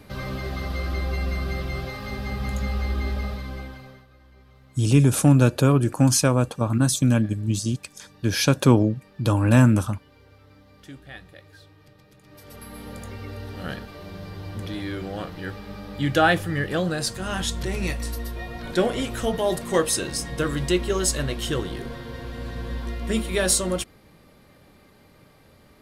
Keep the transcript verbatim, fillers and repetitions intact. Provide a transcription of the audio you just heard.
Il est le fondateur du Conservatoire national de musique de Châteauroux dans l'Indre. Two pancakes. All right. Do you want your... You die from your illness? Gosh, dang it. Don't eat kobold corpses. They're ridiculous and they kill you. Thank you guys so much.